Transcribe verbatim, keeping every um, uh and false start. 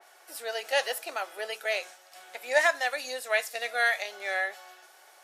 This is really good. This came out really great. If you have never used rice vinegar in your